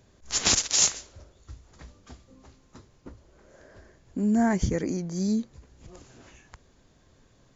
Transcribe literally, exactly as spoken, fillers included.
нахер иди